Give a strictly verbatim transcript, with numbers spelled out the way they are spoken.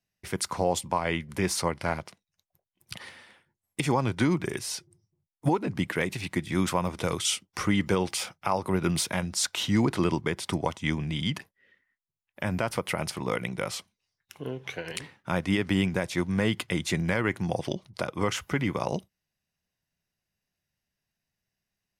if it's caused by this or that. If you want to do this, wouldn't it be great if you could use one of those pre-built algorithms and skew it a little bit to what you need? And that's what transfer learning does. Okay. Idea being that you make a generic model that works pretty well.